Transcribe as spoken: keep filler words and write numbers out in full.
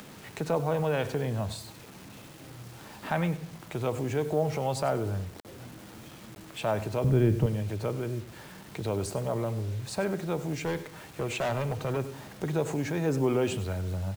کتاب‌های ما در اختیار اینهاست. همین کتاب فروش‌های قم شما سر بزنید. شهر کتاب برید، دنیا کتاب برید، کتابستان قبلا بود. سری به کتاب فروش‌های یا شهرهای مختلف به کتاب فروش‌های حزب اللهشون زنگ بزنن.